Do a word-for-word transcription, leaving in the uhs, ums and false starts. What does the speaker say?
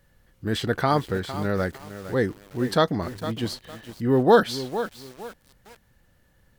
Mission accomplished. And they're like, wait, what are you talking about? You just, you were worse.